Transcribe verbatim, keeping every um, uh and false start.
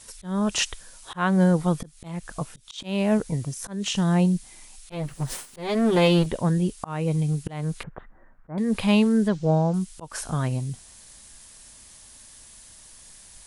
starched, hung over the back of a chair in the sunshine, and was then laid on the ironing blanket. Then came the warm box iron.